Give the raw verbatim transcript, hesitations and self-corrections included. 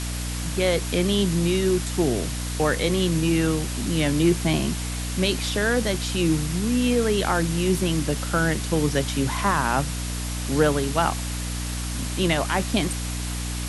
get any new tool or any new, you know, new thing, make sure that you really are using the current tools that you have really well. You know, I can't